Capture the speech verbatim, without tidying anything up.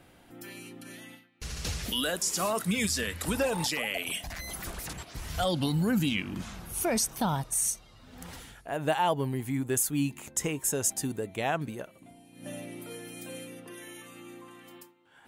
Let's talk music with M J. Album review. First thoughts. And the album review this week takes us to the Gambia.